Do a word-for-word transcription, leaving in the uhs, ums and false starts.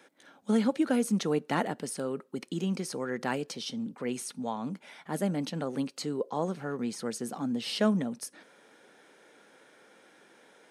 Well, I hope you guys enjoyed that episode with eating disorder dietitian Grace Wong. As I mentioned, I'll link to all of her resources on the show notes.